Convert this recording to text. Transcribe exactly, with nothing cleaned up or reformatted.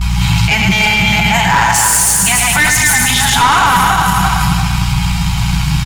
And then let us get first examination of